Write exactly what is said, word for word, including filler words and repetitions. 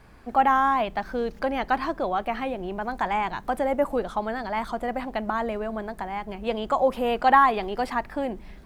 ก็ได้แต่คือก็เนี่ยก็ถ้าเกิดว่าแกให้อย่างนี้มาตั้งแต่แรกอ่ะก็จะได้ไปคุยกับเขามาตั้งแต่แรกเขาจะได้ไปทำกันบ้านเลเวลมันตั้งแต่แรกไงอย่างนี้ก็โอเคก็ได้อย่างนี้ก็ชัดขึ้น